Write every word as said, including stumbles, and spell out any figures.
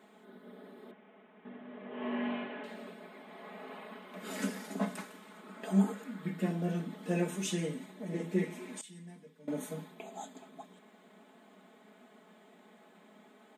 Ama dükkanların telefon şey, elektrik şey nerede kalmasın?